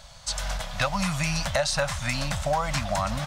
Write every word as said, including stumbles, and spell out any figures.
W V S F V four eighty-one